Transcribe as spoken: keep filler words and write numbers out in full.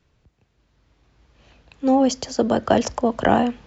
новости забайкальского края